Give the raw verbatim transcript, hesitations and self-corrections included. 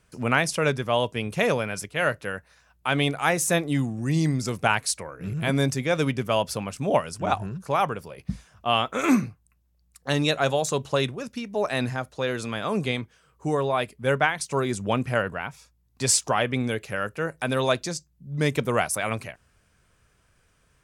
When I started developing Kaelin as a character, I mean, I sent you reams of backstory, mm-hmm. and then together we developed so much more as well, mm-hmm. collaboratively. Uh, and yet I've also played with people and have players in my own game who are like, their backstory is one paragraph describing their character, and they're like, just make up the rest. Like, I don't care.